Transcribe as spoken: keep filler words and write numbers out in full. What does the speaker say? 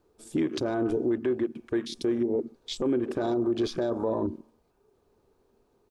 A few times that we do get to preach to you, but so many times we just have um,